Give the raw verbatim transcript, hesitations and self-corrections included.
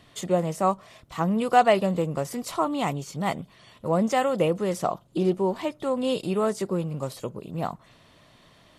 주변에서 방류가 발견된 것은 처음이 아니지만 원자로 내부에서 일부 활동이 이루어지고 있는 것으로 보이며